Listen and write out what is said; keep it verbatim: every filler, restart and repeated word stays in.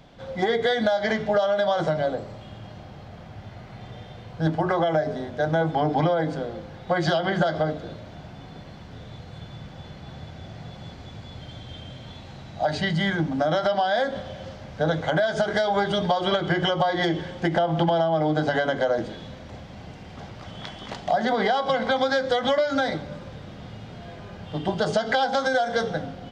हे काही नागरिक पुढे मला सांगायला म्हणजे फोटो काढायचे, त्यांना बोलवायचं, पैसे आम्हीच दाखवायचं. अशी जी नराधम आहेत त्याला खड्यासारख्या वेचून बाजूला फेकलं पाहिजे. ते काम तुम्हाला आम्हाला उद्या सगळ्यांना करायचं. अजिबात या प्रश्नामध्ये तडजोडच नाही. तो तुमचा सक्का असला तरी हरकत नाही.